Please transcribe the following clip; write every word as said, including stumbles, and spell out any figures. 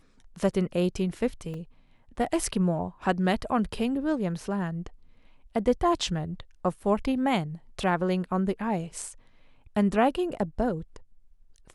that in eighteen fifty the Eskimo had met on King William's Land, a detachment of forty men traveling on the ice and dragging a boat